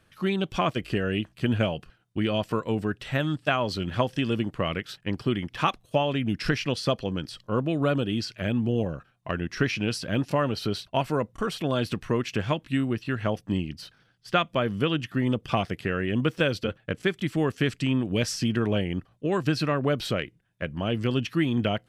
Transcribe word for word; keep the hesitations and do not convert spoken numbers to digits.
Green Apothecary can help. We offer over ten thousand healthy living products, including top-quality nutritional supplements, herbal remedies, and more. Our nutritionists and pharmacists offer a personalized approach to help you with your health needs. Stop by Village Green Apothecary in Bethesda at fifty-four fifteen West Cedar Lane or visit our website at my village green dot